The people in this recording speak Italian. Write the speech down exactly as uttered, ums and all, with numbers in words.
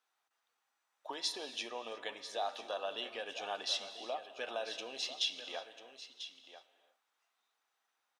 Questo è il girone organizzato dalla Lega Regionale Sicula per la Regione Sicilia.